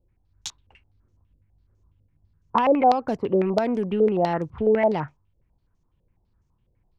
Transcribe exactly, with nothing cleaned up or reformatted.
Hande wakkati ɗum bandu duniyaru fu wela.